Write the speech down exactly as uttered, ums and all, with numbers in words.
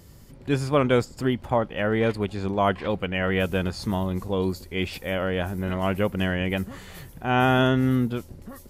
This is one of those three-part areas, which is a large open area, then a small enclosed-ish area, and then a large open area again. And